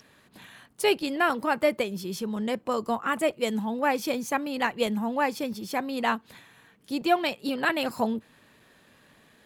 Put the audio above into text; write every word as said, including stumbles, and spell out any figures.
最近咱有看在电视新闻咧报讲，啊，这远红外线啥物啦？远红外线是啥物啦？其中呢，因为咱的红